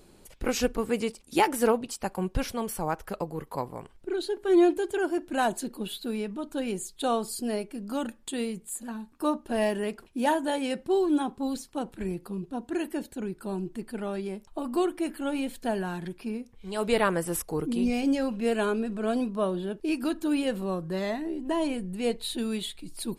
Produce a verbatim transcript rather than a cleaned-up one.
Proszę powiedzieć, jak zrobić taką pyszną sałatkę ogórkową? Proszę Panią, to trochę pracy kosztuje, bo to jest czosnek, gorczyca, koperek. Ja daję pół na pół z papryką. Paprykę w trójkąty kroję, ogórkę kroję w talarki. Nie obieramy ze skórki? Nie, nie ubieramy, broń Boże. I gotuję wodę, daję dwie, trzy łyżki cukru.